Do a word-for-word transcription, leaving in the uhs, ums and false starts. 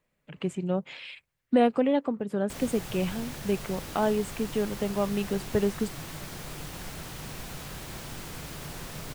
porque si no, me da cólera con personas que se quejan de que, ay, es que yo no tengo amigos, pero es que